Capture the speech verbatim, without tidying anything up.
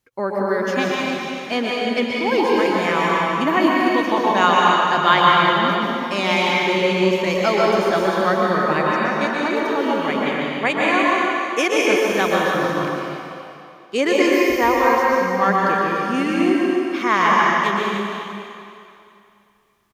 or career change. And employees right now, you know how you people talk about a buy-in, and they will say, oh, it's a seller's market or a buyer's market? Let me tell you right now. Right now, it is a seller's market. It is a seller's market. You have